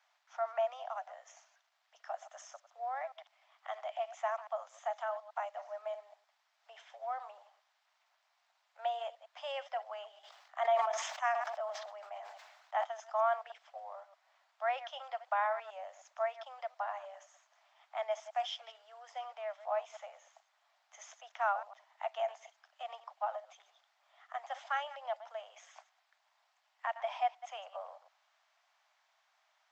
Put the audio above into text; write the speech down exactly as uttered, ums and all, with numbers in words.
for many others, because the support and the example set out by the women before me may pave the way, and I must thank those women that has gone before, breaking the barriers, breaking the bias, and especially using their voices to speak out against inequality and to finding a place at the head table